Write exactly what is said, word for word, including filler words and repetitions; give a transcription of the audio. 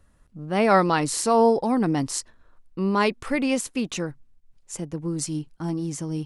"They are my sole ornaments, my prettiest feature," said the Woozy uneasily.